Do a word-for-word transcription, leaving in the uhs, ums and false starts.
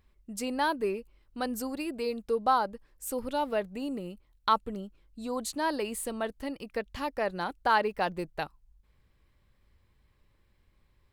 ਜਿਨ੍ਹਾਂ ਦੇ ਮਨਜ਼ੂਰੀ ਦੇਣ ਤੋਂ ਬਾਅਦ ਸੁਹਰਾਵਰਦੀ ਨੇ ਆਪਣੀ ਯੋਜਨਾ ਲਈ ਸਮਰਥਨ ਇਕੱਠਾ ਕਰਨਾ ਤਾਰੇ ਕਰ ਦਿੱਤਾ।